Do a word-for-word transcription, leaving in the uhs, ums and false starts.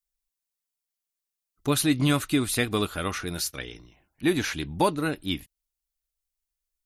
После дневки у всех было хорошее настроение. Люди шли бодро и